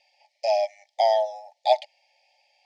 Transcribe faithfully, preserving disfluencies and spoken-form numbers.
um, are